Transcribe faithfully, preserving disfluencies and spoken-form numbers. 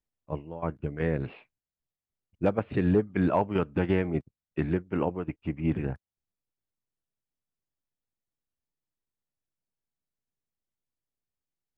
الله على الجمال. لا بس اللب الابيض ده جامد. اللب الابيض الكبير ده.